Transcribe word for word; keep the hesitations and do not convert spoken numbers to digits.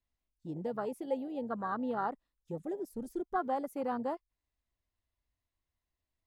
இந்த வயசுலயும் எங்க மாமியார் எவ்வளவு சுறுசுறுப்பா வேலை செய்றாங்க.